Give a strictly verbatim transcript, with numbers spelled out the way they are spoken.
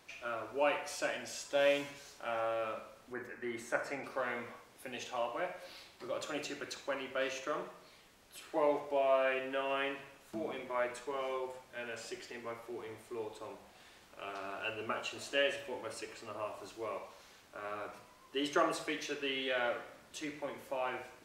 uh, white satin stain uh, with the satin chrome finished hardware. We've got a twenty-two by twenty bass drum, twelve by nine, fourteen by twelve and a sixteen by fourteen floor tom. Uh, and the matching snares are four by six and a half as well. Uh, these drums feature the uh, two point five